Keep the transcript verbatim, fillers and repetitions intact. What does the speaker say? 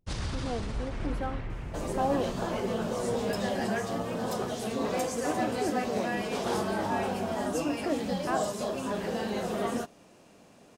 就是我们可以互相骚扰。